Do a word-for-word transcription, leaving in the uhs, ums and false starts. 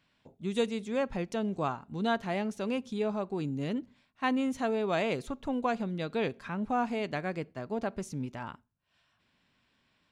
뉴저지주의 발전과 문화 다양성에 기여하고 있는 한인 사회와의 소통과 협력을 강화해 나가겠다고 답했습니다.